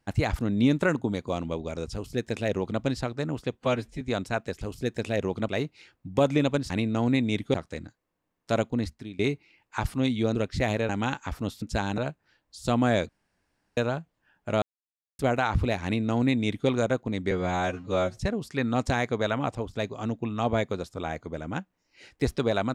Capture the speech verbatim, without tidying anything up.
माथि आफ्नो नियन्त्रण गुमेको अनुभव गर्दछ। उसले त्यसलाई रोक्न पनि सक्दैन, उसले परिस्थिति अनुसार त्यसलाई उसले त्यसलाई रोक्नलाई बदलिन पनि हानि नहुने निर्को सक्दैन। तर कुनै स्त्रीले आफ्नो यौन सुरक्षा हेरेरमा आफ्नो चाहना र समय र बाट आफूलाई हानि नहुने निर्कोल गरेर कुनै व्यवहार गर्छ र उसले नचाहेको बेलामा अथवा उसलाई अनुकूल नभएको जस्तो लागेको बेलामा त्यस्तो बेलामा